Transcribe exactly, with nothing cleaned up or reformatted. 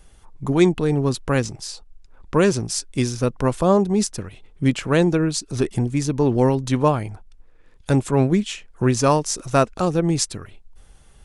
Gwynplaine was presence. Presence is that profound mystery which renders the invisible world divine, and from which results that other mystery,